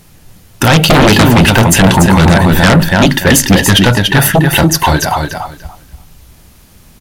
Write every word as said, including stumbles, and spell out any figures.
Drei Kilometer vom Stadtzentrum Kolda entfernt liegt westlich der Stadt der Flugplatz Kolda.